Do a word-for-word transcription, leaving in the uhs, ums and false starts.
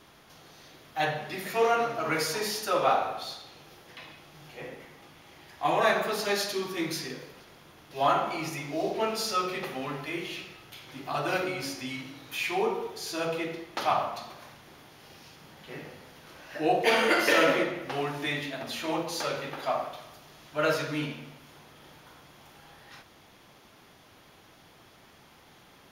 at different resistor values. Okay. I want to emphasize two things here. One is the open circuit voltage, the other is the short circuit current. Okay. Open circuit voltage and short circuit current. What does it mean?